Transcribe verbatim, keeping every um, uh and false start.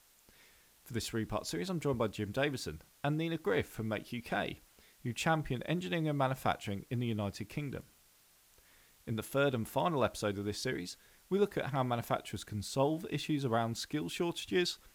For this three-part series, I'm joined by Jim Davison and Nina Griff from Make U K, who champion engineering and manufacturing in the United Kingdom. In the third and final episode of this series, we look at how manufacturers can solve issues around skill shortages